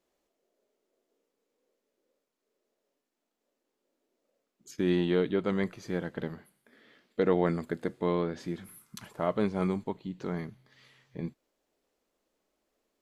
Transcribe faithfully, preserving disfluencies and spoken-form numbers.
Sí, yo, yo también quisiera, créeme. Pero bueno, ¿qué te puedo decir? Estaba pensando un poquito en, en